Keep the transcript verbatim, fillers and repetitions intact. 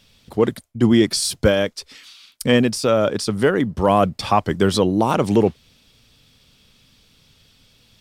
What do we expect? And it's a, it's a very broad topic. There's a lot of little